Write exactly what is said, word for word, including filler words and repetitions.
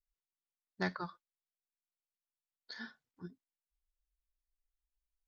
D'accord. Ouais.